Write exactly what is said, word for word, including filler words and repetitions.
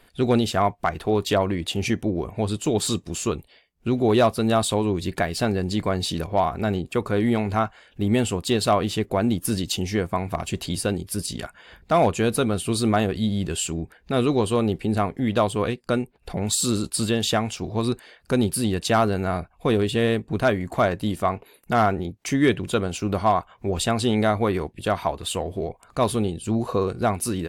如果你想要摆脱焦虑、情绪不稳或是做事不顺，如果要增加收入以及改善人际关系的话，那你就可以运用它里面所介绍一些管理自己情绪的方法去提升你自己啊。当然我觉得这本书是蛮有意义的书，那如果说你平常遇到说诶跟同事之间相处或是跟你自己的家人啊会有一些不太愉快的地方，那你去阅读这本书的话，我相信应该会有比较好的收获，告诉你如何让自己